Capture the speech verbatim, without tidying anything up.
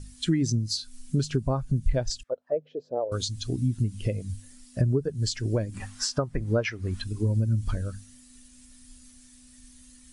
For reasons, Mister Boffin passed but anxious hours until evening came, and with it Mister Wegg, stumping leisurely to the Roman Empire.